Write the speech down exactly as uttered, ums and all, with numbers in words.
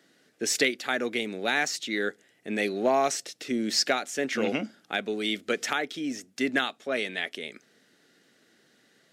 the state title game last year, and they lost to Scott Central, mm-hmm. I believe, but Ty Keys did not play in that game.